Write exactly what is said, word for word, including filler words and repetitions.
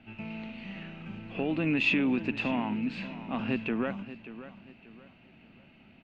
Holding the shoe with the tongs, I'll hit direct